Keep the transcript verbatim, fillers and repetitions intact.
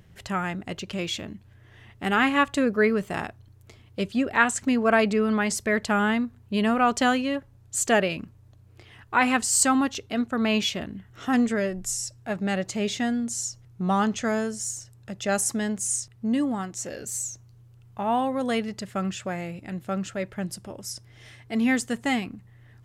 lifetime education. And I have to agree with that. If you ask me what I do in my spare time, you know what I'll tell you? Studying. I have so much information, hundreds of meditations, mantras, adjustments, nuances, all related to feng shui and feng shui principles. And here's the thing.